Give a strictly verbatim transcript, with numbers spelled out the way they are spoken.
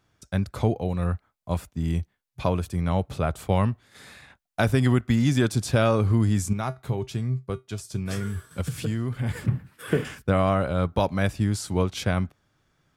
and co-owner of the Powerlifting Now platform. I think it would be easier to tell who he's not coaching, but just to name a few. There are uh, Bob Matthews, world champ